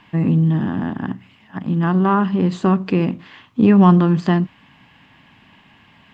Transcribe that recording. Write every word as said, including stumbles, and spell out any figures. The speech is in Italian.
in, in Allah, e so che io quando mi sento